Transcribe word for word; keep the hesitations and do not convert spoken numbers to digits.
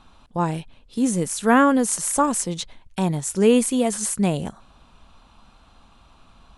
Why, he's as round as a sausage and as lazy as a snail.